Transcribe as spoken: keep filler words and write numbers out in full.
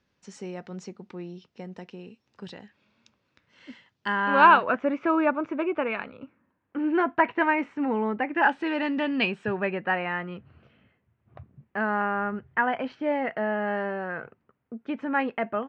co si Japonci kupují Kentucky kuře. A... Wow, a co když jsou Japonci vegetariáni? No tak to mají smůlu, tak to asi v jeden den nejsou vegetariáni. Um, ale ještě uh, ti, co mají Apple,